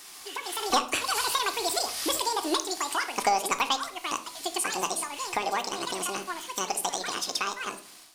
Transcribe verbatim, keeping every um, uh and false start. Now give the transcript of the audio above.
Yep. Of course, it's not perfect, but it's something that is currently working on. I can listen and I put a state that you can actually try it.